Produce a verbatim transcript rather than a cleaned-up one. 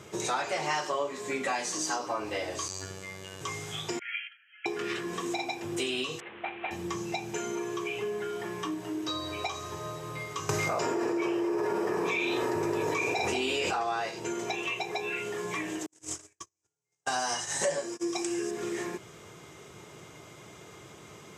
So I can have all of you guys' help on this. D. Oh. D. Alright. Uh.